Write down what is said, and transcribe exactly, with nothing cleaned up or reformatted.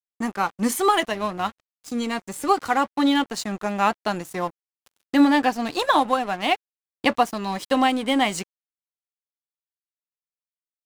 なんか盗まれたような気になってすごい空っぽになった瞬間があったんですよ。でもなんかその今思えばね、やっぱその人前に出ない時